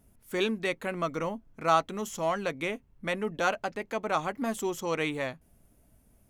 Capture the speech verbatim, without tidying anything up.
Film ਦੇਖਣ ਮਗਰੋਂ ਰਾਤ ਨੂੰ ਸੌਣ ਲੱਗੇ ਮੈਨੂੰ ਡਰ ਅਤੇ ਘਬਰਾਹਟ ਮਹਿਸੂਸ ਹੋ ਰਹੀ ਹੈ।